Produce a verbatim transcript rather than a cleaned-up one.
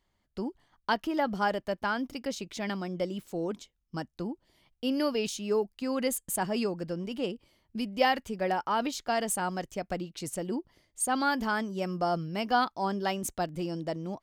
ಮತ್ತು ಅಖಿಲ ಭಾರತ ತಾಂತ್ರಿಕ ಶಿಕ್ಷಣ ಮಂಡಳಿ ಫೋರ್ಜ್ ಮತ್ತು ಇನ್ನೊವೇಶಿಯೋ ಕ್ಯೂರಿಸ್ ಸಹಯೋಗದೊಂದಿಗೆ ವಿದ್ಯಾರ್ಥಿಗಳ ಆವಿಷ್ಕಾರ ಸಾಮರ್ಥ್ಯ ಪರೀಕ್ಷಿಸಲು ಸಮಾಧಾನ್ ಎಂಬ ಮೆಗಾ ಆನ್‌ಲೈನ್ ಸ್ಪರ್ಧೆಯೊಂದನ್ನು